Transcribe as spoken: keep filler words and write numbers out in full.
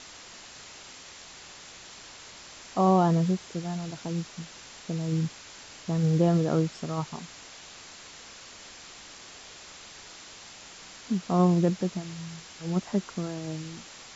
اه انا شفته ده، انا دخلته في العيد، كان جامد اوي بصراحة. اه بجد كان مضحك و...